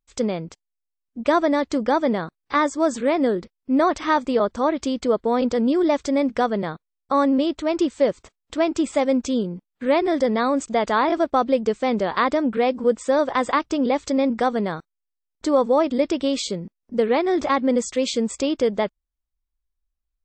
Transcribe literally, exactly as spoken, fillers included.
Lieutenant Governor to Governor, as was Reynolds, not have the authority to appoint a new Lieutenant Governor. On May twenty-fifth, twenty seventeen, Reynolds announced that Iowa Public Defender Adam Gregg would serve as acting Lieutenant Governor. To avoid litigation, the Reynolds administration stated that